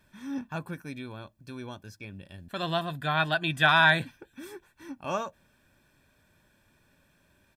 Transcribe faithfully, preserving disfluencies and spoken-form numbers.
How quickly do we, do we want this game to end? For the love of God, let me die! Oh!